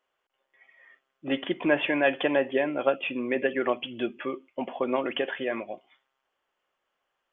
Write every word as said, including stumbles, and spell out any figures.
L'équipe nationale canadienne rate une médaille olympique de peu, en prenant le quatrième rang.